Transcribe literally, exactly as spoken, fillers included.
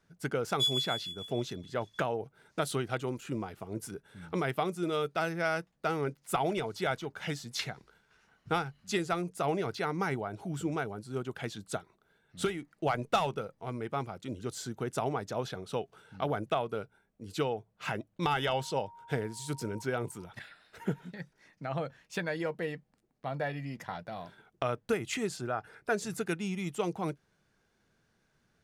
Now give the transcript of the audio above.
这个上冲下洗的风险比较高，那所以他就去买房子。嗯啊、买房子呢，大家当然早鸟价就开始抢，那建商早鸟价卖完，户数卖完之后就开始涨。所以晚到的啊，没办法，就你就吃亏，早买早享受啊，晚到的你就喊骂妖兽，嘿，就只能这样子了。然后现在又被房贷利率卡到，呃，对，确实啦，但是这个利率状况。